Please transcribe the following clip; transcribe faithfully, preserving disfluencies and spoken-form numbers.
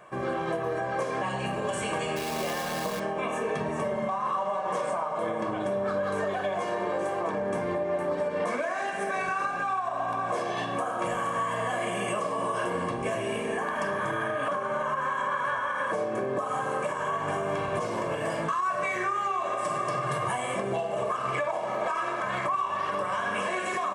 Lagi ko kasi kaibigan. Maawan ka sa akin. Esperado! Magkalayo kailanman pagkakatulan. Ate Luz! Ay, oh, akyo! Tangay mo! Promise!